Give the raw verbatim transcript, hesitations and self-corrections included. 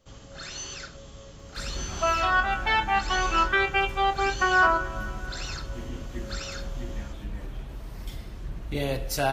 Yeah, it's uh,